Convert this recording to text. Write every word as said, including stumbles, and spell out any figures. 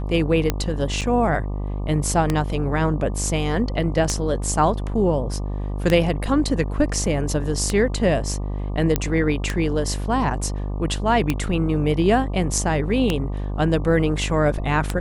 They waded to the shore, and saw nothing round but sand and desolate salt pools, for they had come to the quicksands of the Syrtis, and the dreary treeless flats which lie between Numidia and Cyrene on the burning shore of Africa.